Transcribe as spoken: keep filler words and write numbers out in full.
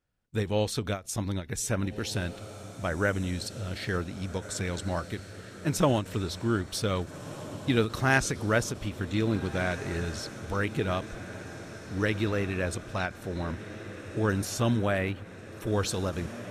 They've also got something like a seventy percent by revenues uh, share of the ebook sales market, and so on for this group. So, you know, the classic recipe for dealing with that is break it up, regulate it as a platform, or in some way force a living